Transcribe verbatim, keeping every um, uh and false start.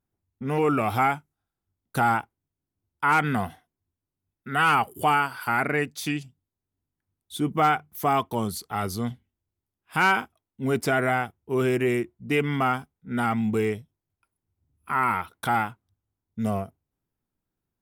n'ụlọ ha ka a nọ na-akwagharịchi Super Falcons azụ. Ha nwetara ohere dị mma na mgbe a ka nọ